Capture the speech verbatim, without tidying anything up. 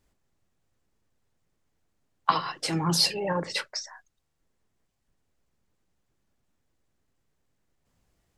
Aa, Cemal Süreya da çok güzel.